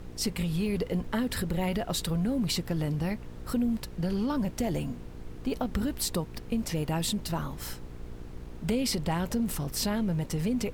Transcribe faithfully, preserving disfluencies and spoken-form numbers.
Ze creëerde een uitgebreide astronomische kalender, genoemd de Lange Telling, die abrupt stopt in tweeduizend twaalf. Deze datum valt samen met de winter